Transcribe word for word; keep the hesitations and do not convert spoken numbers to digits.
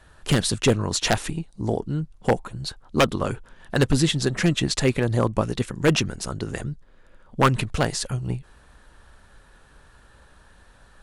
Camps of Generals Chaffee, Lawton, Hawkins, Ludlow, and the positions and trenches taken and held by the different regiments under them, one can place only